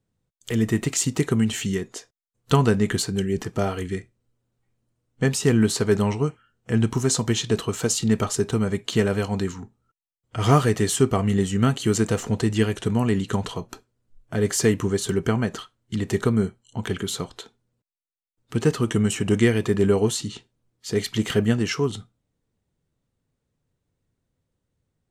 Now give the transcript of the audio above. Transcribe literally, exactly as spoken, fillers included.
Elle était excitée comme une fillette, tant d'années que ça ne lui était pas arrivé. Même si elle le savait dangereux, elle ne pouvait s'empêcher d'être fascinée par cet homme avec qui elle avait rendez-vous. Rares étaient ceux parmi les humains qui osaient affronter directement les lycanthropes. Alexei pouvait se le permettre, il était comme eux, en quelque sorte. Peut-être que M. de Guerre était des leurs aussi, ça expliquerait bien des choses.